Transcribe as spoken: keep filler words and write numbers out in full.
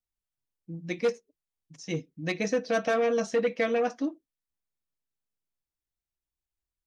¿De qué s sí, de qué se trataba la serie que hablabas tú?